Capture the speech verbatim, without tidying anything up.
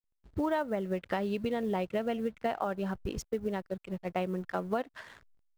पूरा वेलवेट का है, ये भी ना लाइक्रा वेलवेट का है और यहाँ पे इस पे भी ना करके रखा डायमंड का वर्क।